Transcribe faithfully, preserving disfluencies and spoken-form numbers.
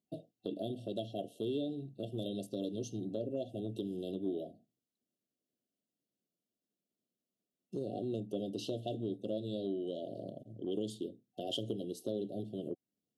القمح ده حرفيا احنا لو ما استوردناش من بره احنا ممكن نجوع. يا عم انت ما انت شايف حرب اوكرانيا و... وروسيا، عشان كنا بنستورد قمح من